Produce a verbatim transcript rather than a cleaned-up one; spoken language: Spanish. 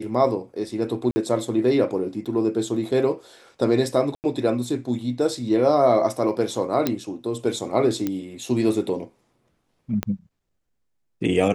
firmado eh, Sirato Puig de Charles Oliveira por el título de peso ligero, también están como tirándose pullitas y llega hasta lo personal, insultos personales y subidos de tono. Ujú. Y ahora